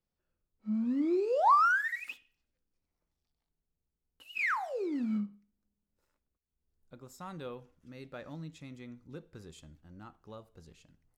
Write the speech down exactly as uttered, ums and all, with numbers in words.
A glissando made by only changing lip position and not glove position.